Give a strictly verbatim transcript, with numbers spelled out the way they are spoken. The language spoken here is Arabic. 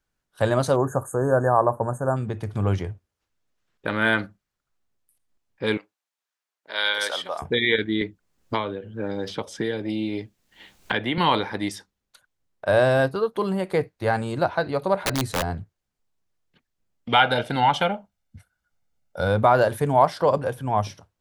خلينا مثلا نقول شخصية ليها علاقة مثلا بالتكنولوجيا. تمام. حلو. آه اسأل بقى. الشخصية دي، حاضر، آه الشخصية دي قديمة ولا حديثة؟ آه تقدر تقول ان هي كانت يعني لا حد يعتبر حديثة يعني. بعد ألفين وعشرة؟ آه بعد ألفين وعشرة وقبل ألفين وعشرة.